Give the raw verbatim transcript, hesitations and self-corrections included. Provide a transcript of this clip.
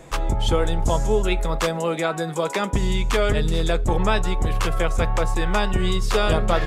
Choline me prend pour Rick quand elle me regarde, elle ne voit qu'un picole. Elle n'est là que pour ma dick, mais je préfère ça que passer ma nuit seule. Y'a pas de